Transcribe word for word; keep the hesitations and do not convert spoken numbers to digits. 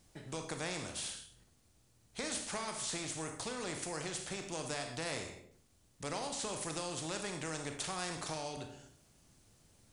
book of Amos. His prophecies were clearly for his people of that day, but also for those living during a time called